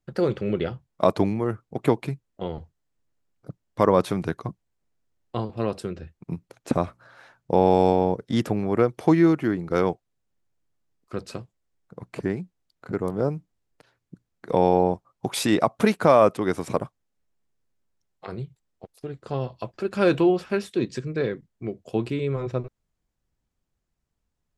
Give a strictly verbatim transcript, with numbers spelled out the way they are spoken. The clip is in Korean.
카테고리 동물이야. 아, 동물. 오케이, 오케이. 어, 바로 맞추면 될까? 어, 바로 맞추면 돼. 음. 자, 어, 이 동물은 포유류인가요? 그렇죠. 오케이. 그러면 어, 혹시 아프리카 쪽에서 살아? 아니, 아프리카, 아프리카에도 살 수도 있지. 근데 뭐 거기만 사는